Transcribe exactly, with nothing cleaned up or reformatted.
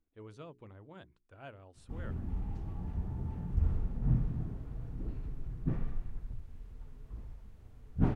It was up when I went, that I'll swear.